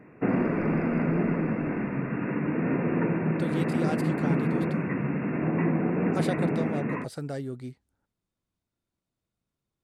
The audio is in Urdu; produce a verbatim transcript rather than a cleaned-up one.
تو یہ تھی آج کی کہانی دوستوں، آشا کرتا ہوں آپ کو پسند آئی ہوگی۔